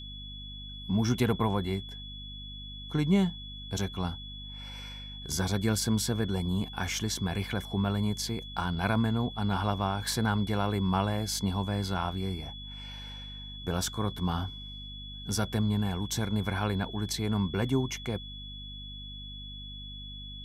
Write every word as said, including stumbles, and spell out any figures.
Můžu tě doprovodit? Klidně, řekla. Zařadil jsem se vedle ní a šli jsme rychle v chumelenici a na ramenou a na hlavách se nám dělaly malé sněhové závěje. Byla skoro tma. Zatemněné lucerny vrhaly na ulici jenom bledoučké